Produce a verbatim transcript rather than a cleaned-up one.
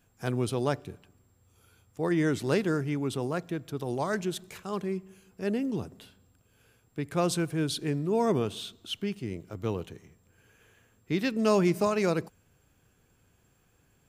and was elected. Four years later, he was elected to the largest county in England because of his enormous speaking ability. He didn't know, he thought he ought to